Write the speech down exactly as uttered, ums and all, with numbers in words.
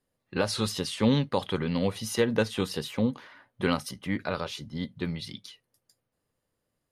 L'association porte le nom officiel d'association de l'Institut Al-Rachidi de musique.